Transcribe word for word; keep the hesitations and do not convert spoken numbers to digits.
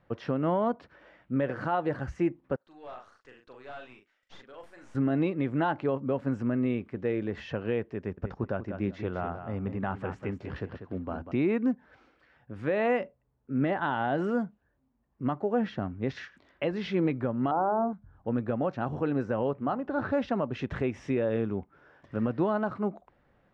שונות, מרחב יחסית פתוח, טריטוריאלי, שבאופן זמני, נבנה באופן זמני כדי לשרת את ההתפתחות העתידית של המדינה הפלסטינית לכשתקום בעתיד, ומאז, מה קורה שם? יש איזושהי מגמה או מגמות שאנחנו יכולים לזהות, מה מתרחש שם בשטחי C האלו, ומדוע אנחנו